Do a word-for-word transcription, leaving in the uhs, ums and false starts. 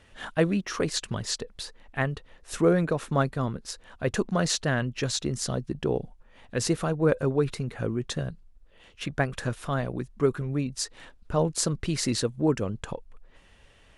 I retraced my steps, and, throwing off my garments, I took my stand just inside the door, as if I were awaiting her return. She banked her fire with broken reeds, piled some pieces of wood on top.